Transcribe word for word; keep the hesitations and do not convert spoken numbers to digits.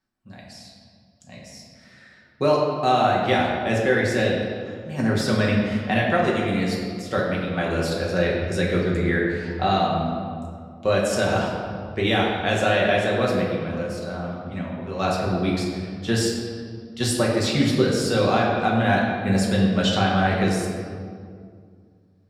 Nice. Nice. Well, uh, yeah, as Barry said, man, there were so many, and I probably do need to s start making my list as I as I go through the year. Um, but, uh, but yeah, as I as I was making my list, um, you know, over the last couple of weeks, just just like this huge list. So I I'm not gonna spend much time on it 'cause